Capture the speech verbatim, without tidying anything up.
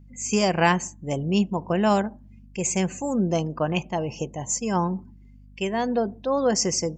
sierras del mismo color que se funden con esta vegetación, quedando todo ese sector